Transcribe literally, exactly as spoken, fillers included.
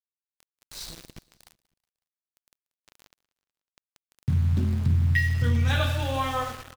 Through metaphor